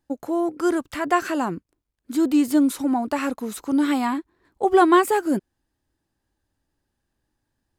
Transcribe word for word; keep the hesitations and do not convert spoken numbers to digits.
न'खौ गोरोबथा दाखालाम। जुदि जों समाव दाहारखौ सुख'नो हाया, अब्ला मा जागोन?